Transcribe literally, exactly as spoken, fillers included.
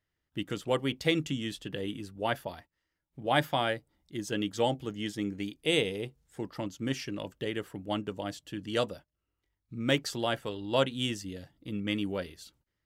because what we tend to use today is Wi-Fi. Wi-Fi is an example of using the air for transmission of data from one device to the other. Makes life a lot easier in many ways.